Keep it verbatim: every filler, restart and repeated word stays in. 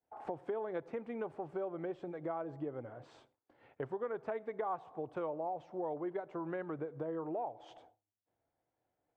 fulfilling, attempting to fulfill the mission that God has given us, if we're going to take the gospel to a lost world, we've got to remember that they are lost.